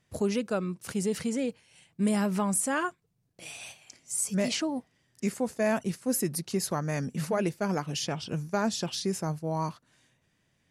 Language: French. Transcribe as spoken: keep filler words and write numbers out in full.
projets comme Frisé Frisé. Mais avant ça, ben, c'était Mais chaud. Il faut faire, il faut s'éduquer soi-même. Il faut aller faire la recherche. Va chercher savoir.